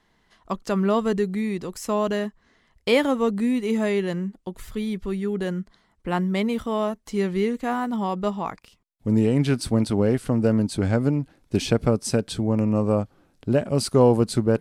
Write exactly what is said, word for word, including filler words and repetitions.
Och dem love de Gud, och sade, Ere var Gud i höjden och fri på jorden, bland människor till vilka han har behag. When the angels went away from them into heaven, the shepherds said to one another, Let us go over to Bethlehem